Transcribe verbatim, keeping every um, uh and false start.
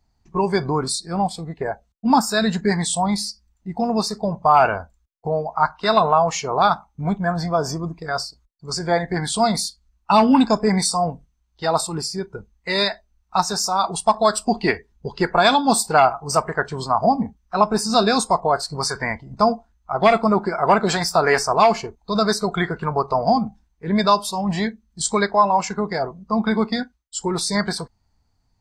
provedores, eu não sei o que é. Uma série de permissões, e quando você compara com aquela launcher lá, muito menos invasiva do que essa. Se você vier em permissões, a única permissão que ela solicita é acessar os pacotes. Por quê? Porque para ela mostrar os aplicativos na home, ela precisa ler os pacotes que você tem aqui. Então, agora, quando eu, agora que eu já instalei essa launcher, toda vez que eu clico aqui no botão home, ele me dá a opção de escolher qual a launcher que eu quero. Então eu clico aqui, escolho sempre se eu